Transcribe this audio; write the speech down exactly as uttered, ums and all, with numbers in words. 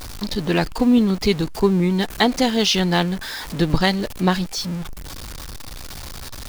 de la communauté de communes interrégionale de Bresles Maritime.